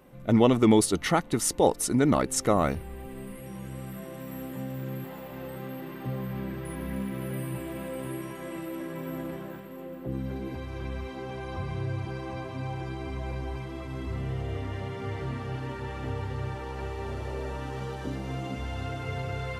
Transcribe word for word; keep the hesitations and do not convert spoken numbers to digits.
and one of the most attractive spots in the night sky.